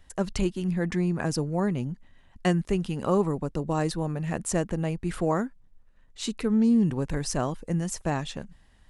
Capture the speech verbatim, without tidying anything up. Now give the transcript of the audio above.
of taking her dream as a warning and thinking over what the wise woman had said the night before, she communed with herself in this fashion.